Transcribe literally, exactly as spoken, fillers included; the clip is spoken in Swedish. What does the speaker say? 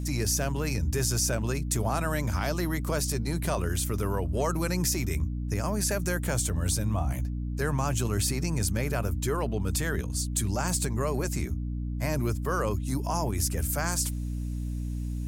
the assembly and disassembly to honoring highly requested new colors for their award-winning seating, they always have their customers in mind. Their modular seating is made out of durable materials to last and grow with you. And with Burrow, you always get fast,